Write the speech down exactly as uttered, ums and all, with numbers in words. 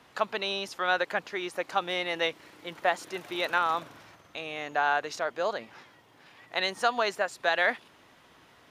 companies from other countries that come in and they invest in Vietnam and uh, they start building. And in some ways that's better